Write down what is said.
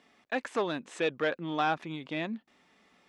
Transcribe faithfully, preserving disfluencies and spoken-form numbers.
"Excellent," said Breton, laughing again.